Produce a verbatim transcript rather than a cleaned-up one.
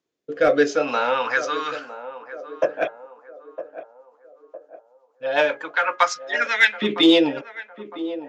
Cabeça não, resolve não, resolve não, resolve não. É, porque o cara passa o dia resolvendo pepino, pepino.